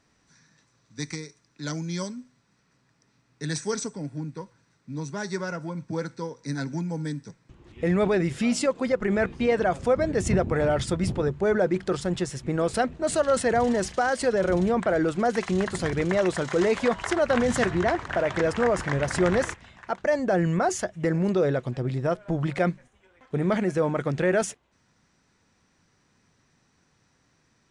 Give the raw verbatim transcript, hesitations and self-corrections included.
de que la unión, el esfuerzo conjunto, nos va a llevar a buen puerto en algún momento. El nuevo edificio, cuya primer piedra fue bendecida por el arzobispo de Puebla, Víctor Sánchez Espinosa, no solo será un espacio de reunión para los más de quinientos agremiados al colegio, sino también servirá para que las nuevas generaciones aprendan más del mundo de la contabilidad pública. Con imágenes de Omar Contreras,